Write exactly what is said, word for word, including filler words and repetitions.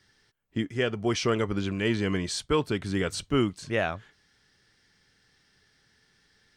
he, he had the boy showing up at the gymnasium and he spilt it because he got spooked. Yeah.